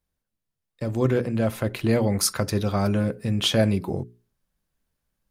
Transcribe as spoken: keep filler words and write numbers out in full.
Er wurde in der Verklärungskathedrale in Tschernigow.